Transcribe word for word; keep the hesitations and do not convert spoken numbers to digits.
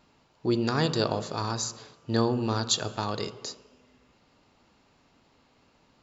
We neither of us know much about it.